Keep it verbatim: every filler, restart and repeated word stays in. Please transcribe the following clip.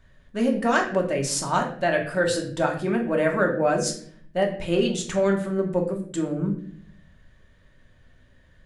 They had got what they sought, that accursed document, whatever it was, that page torn from the Book of Doom.